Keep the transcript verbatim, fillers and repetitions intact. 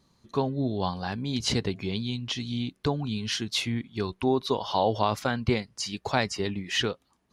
公务往来密切的原因之一，东营市区有多座豪华饭店及快捷旅社。